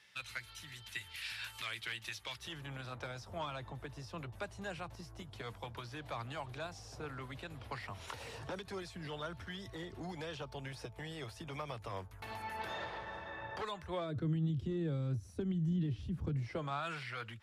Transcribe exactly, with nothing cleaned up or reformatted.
Notre activité. Dans l'actualité sportive, nous nous intéresserons à la compétition de patinage artistique proposée par Niort Glace le week-end prochain. La météo est issue du journal, pluie et ou neige attendue cette nuit et aussi demain matin. Pôle emploi a communiqué ce midi les chiffres du chômage du